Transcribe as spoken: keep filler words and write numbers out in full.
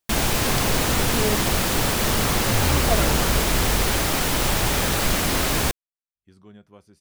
Изгонят вас из